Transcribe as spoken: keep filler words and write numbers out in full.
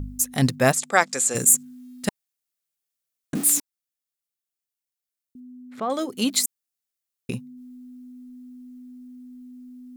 and best practices. Follow each